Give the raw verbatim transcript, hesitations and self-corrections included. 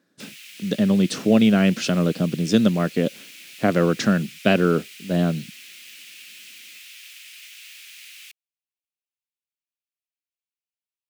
and only twenty-nine percent of the companies in the market have a return better than